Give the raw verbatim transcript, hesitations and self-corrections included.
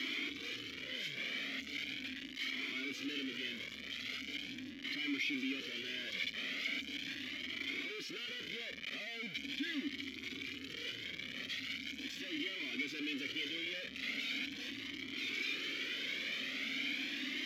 Alright, let's net him again. Timer should be up on that. Oh, it's not up yet. Oh, shoot! It's still yellow. I guess that means I can't do it yet.